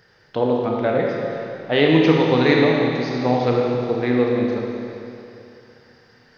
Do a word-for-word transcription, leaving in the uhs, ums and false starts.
todos los manglares. Ahí hay mucho cocodrilo, entonces vamos a ver cocodrilos mientras